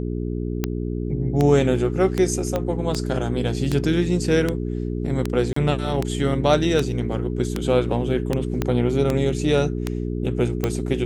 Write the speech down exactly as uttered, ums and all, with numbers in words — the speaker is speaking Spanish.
Bueno, yo creo que esta está un poco más cara. Mira, si yo te soy sincero, eh, me parece una opción válida. Sin embargo, pues tú sabes, vamos a ir con los compañeros de la universidad y el presupuesto que yo